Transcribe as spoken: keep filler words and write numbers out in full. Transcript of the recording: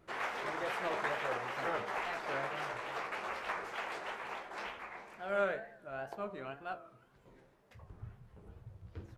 All right, uh, Smokey, you want to come up?